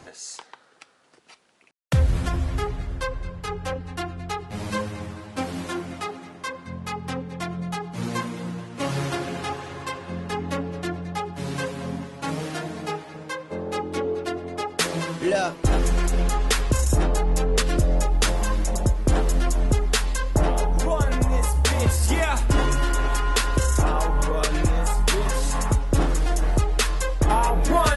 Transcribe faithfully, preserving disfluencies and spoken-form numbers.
Yes. Look. Run this bitch, yeah. I'll run this bitch. I'll run.